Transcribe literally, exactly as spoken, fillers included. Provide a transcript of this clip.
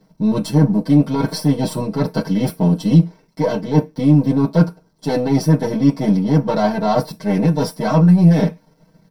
مجھے booking clerk سے یہ سن کر تکلیف پہنچی کہ اگلے تین دنوں تک چنئی سے دہلی کے لیے براہ راست ٹرینیں دستیاب نہیں ہیں۔